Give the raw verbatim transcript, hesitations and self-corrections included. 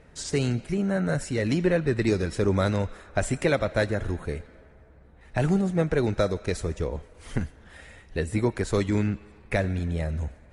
se inclinan hacia el libre albedrío del ser humano, así que la batalla ruge. Algunos me han preguntado qué soy yo. Les digo que soy un calminiano.